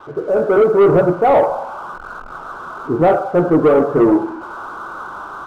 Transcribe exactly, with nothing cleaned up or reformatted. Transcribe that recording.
And Buddhism himself is not simply going to